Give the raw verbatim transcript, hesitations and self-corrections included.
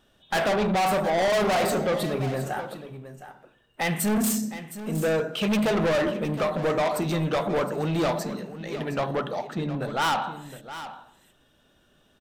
atomic mass of all the isotopes in a given sample. And since in the chemical world, when you talk about oxygen, you talk about only oxygen. When you talk about oxygen in the lab,